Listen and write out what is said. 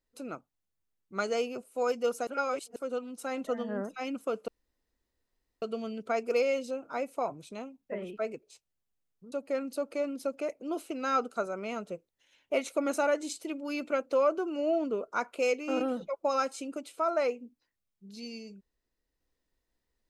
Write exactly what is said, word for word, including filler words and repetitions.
não. Mas aí foi, deu certo, foi todo mundo saindo, todo mundo Aham, saindo, foi to- todo mundo indo pra igreja, aí fomos, né? Fomos sei. pra igreja. Não sei o que, não sei o que, não sei o que. No final do casamento, eles começaram a distribuir para todo mundo aquele Ah, chocolatinho que eu te falei, de